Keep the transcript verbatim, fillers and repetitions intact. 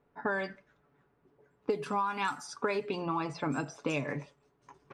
heard the drawn-out scraping noise from upstairs.